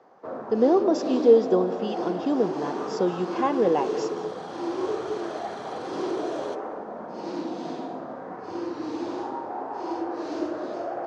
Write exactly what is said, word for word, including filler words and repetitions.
The male mosquitoes don't feed on human blood, so you can relax.